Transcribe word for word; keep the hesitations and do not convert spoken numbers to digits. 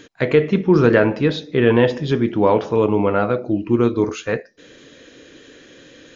Aquest tipus de llànties eren estris habituals de l'anomenada cultura Dorset.